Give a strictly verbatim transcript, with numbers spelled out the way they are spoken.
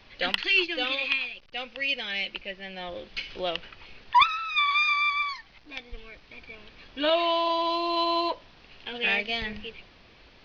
Don't, please don't, don't get a headache. Don't breathe on it because then they'll blow. That didn't work. That didn't work. Blow. Okay. Try again.